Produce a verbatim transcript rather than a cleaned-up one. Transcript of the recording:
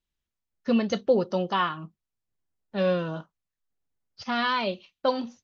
คือมันจะปูดตรงกลาง เออ ใช่ ตรง